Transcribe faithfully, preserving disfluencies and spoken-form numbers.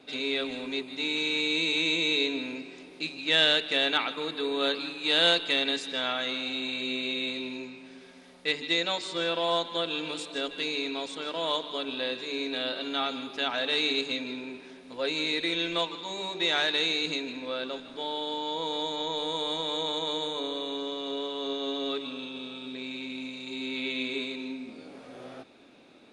يوم الدين إياك نعبد وإياك نستعين اهدنا الصراط المستقيم صراط الذين أنعمت عليهم غير المغضوب عليهم ولا الضالين.